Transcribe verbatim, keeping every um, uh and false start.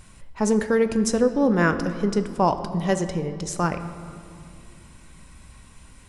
has incurred a considerable amount of hinted fault and hesitated dislike.